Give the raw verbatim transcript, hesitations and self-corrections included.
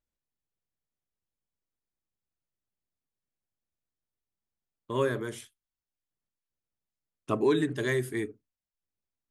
اه يا باشا. طب قول لي انت جاي في ايه؟